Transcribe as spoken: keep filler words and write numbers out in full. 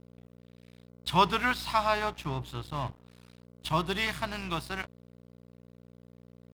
저들을 사하여 주옵소서. 저들이 하는 것을